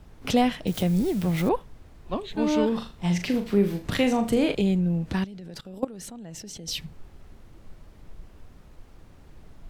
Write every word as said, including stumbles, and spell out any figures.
Claire et Camille, bonjour. Bonjour. Bonjour. Est-ce que vous pouvez vous présenter et nous parler de votre rôle au sein de l'association ?